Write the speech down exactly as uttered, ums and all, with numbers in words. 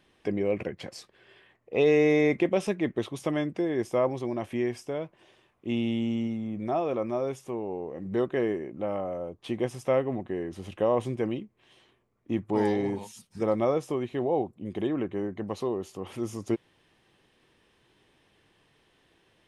temido al rechazo. Eh, ¿qué pasa? Que pues justamente estábamos en una fiesta y nada, de la nada esto, veo que la chica esta estaba como que se acercaba bastante a mí y Oh, pues de la nada esto dije, wow, increíble, ¿qué, qué pasó esto? Esto estoy